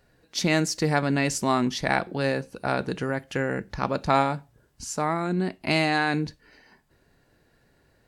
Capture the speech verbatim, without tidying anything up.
chance to have a nice long chat with uh, the director Tabata-san, and